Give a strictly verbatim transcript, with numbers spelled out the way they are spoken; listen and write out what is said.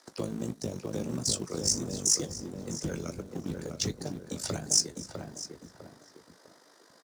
Actualmente alterna su residencia entre la República Checa y Francia.